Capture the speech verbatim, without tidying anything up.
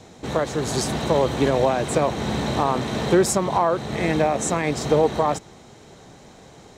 Pressure is just full of, you know what. So um, there's some art and uh, science to the whole process.